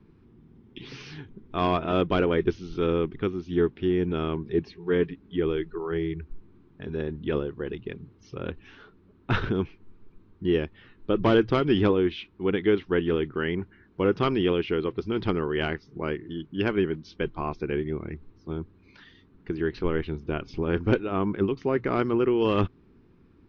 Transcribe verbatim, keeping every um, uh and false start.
Uh, uh, by the way, this is uh because it's European. Um, it's red, yellow, green, and then yellow, red again. So, um, yeah. But by the time the yellow, sh when it goes red, yellow, green, by the time the yellow shows up, there's no time to react. Like you, you haven't even sped past it anyway. So, because your acceleration is that slow. But um, it looks like I'm a little uh